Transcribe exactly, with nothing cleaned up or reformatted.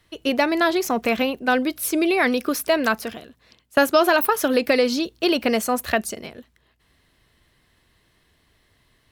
et d'aménager son terrain dans le but de simuler un écosystème naturel. Ça se base à la fois sur l'écologie et les connaissances traditionnelles.